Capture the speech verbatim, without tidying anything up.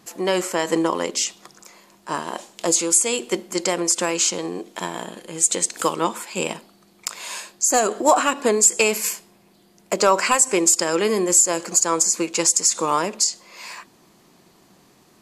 no further knowledge. Uh, as you'll see, the, the demonstration uh, has just gone off here. So what happens if a dog has been stolen in the circumstances we've just described?